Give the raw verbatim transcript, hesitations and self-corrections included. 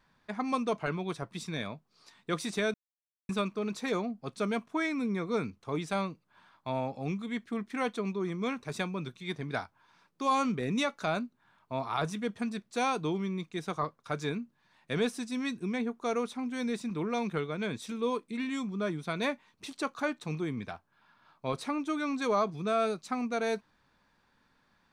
한 번 더 발목을 잡히시네요. 역시 제한선 또는 채용, 어쩌면 포획 능력은 더 이상 어, 언급이 필요할 정도임을 다시 한번 느끼게 됩니다. 또한 매니악한 어, 아집의 편집자 노우미님께서 가, 가진 엠에스지 및 음향 효과로 창조해내신 놀라운 결과는 실로 인류 문화유산에 필적할 정도입니다. 어, 창조경제와 문화 창달의